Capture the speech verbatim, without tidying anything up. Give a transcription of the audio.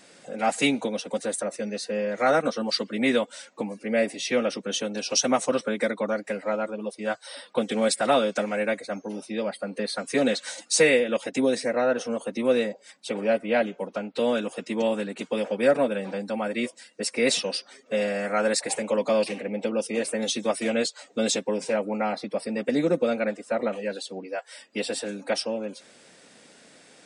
la C I N con consecuencia de la instalación de ese radar. Nosotros hemos suprimido como primera decisión la supresión de esos semáforos, pero hay que recordar que el radar de velocidad continúa instalado, de tal manera que se han producido bastantes sanciones. Ese, el objetivo de ese radar es un objetivo de seguridad vial y, por tanto, el objetivo del equipo de gobierno del Ayuntamiento de Madrid es que esos eh, radares que estén colocados de incremento de velocidad estén en situaciones donde se produce alguna situación de peligro y puedan garantizar las medidas de seguridad. Y ese es el caso del